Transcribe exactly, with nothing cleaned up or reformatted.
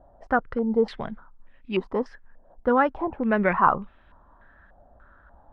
stopped in this one. Use this, though I can't remember how.